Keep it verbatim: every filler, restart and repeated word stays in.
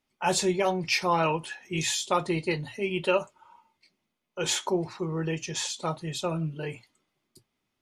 As a young child, he studied in Heda, a school for religious studies only.